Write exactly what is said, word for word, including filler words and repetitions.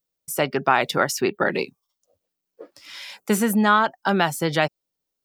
said goodbye to our sweet birdie. This is not a message I